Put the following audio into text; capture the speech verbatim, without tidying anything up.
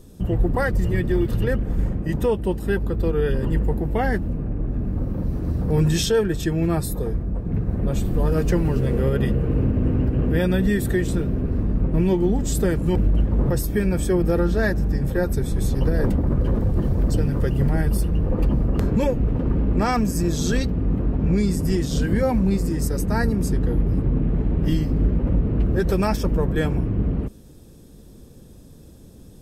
Покупают, из нее делают хлеб. И тот, тот хлеб, который они покупают, он дешевле, чем у нас стоит. А что, о чем можно говорить? Я надеюсь, конечно, намного лучше станет, но постепенно все удорожает, эта инфляция все съедает, цены поднимаются. Ну, нам здесь жить, мы здесь живем, мы здесь останемся, как бы, и это наша проблема.